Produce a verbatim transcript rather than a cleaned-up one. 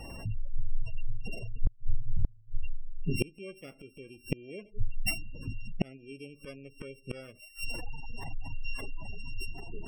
Ezekiel chapter thirty-two, and reading from the first verse.